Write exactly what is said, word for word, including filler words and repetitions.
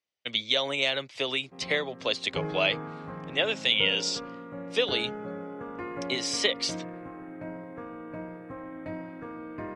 going to be yelling at them. Philly, terrible place to go play. And the other thing is, Philly is sixth